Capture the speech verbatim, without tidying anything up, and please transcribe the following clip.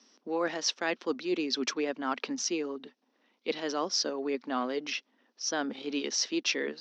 War has frightful beauties which we have not concealed. It has also, we acknowledge, some hideous features.